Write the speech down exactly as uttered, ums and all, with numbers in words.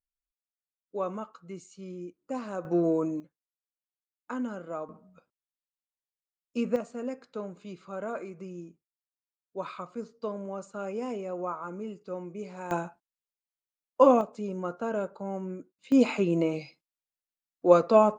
ومقدسي تهبون. أنا الرب. إذا سلكتم في فرائضي وحفظتم وصاياي وعملتم بها، أعطي مطركم في حينه، وتعطي